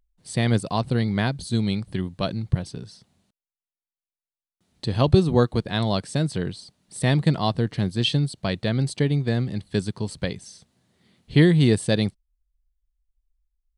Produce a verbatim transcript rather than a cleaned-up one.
Sam is authoring map zooming through button presses. To help his work with analog sensors, Sam can author transitions by demonstrating them in physical space. Here he is setting